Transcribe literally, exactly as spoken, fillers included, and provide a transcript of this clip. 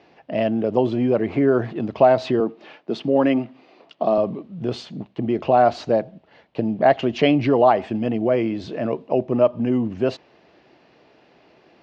And uh, those of you that are here in the class here this morning, uh, this can be a class that can actually change your life in many ways and open up new vistas